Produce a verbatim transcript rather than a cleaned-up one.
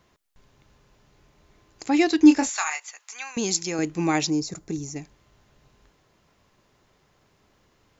Твое тут не касается, ты не умеешь делать бумажные сюрпризы.